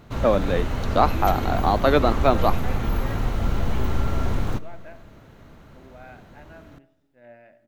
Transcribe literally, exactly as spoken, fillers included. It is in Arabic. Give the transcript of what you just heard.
ولا ايه؟ صح، اعتقد انا فاهم صح. الموضوع ده هو انا مش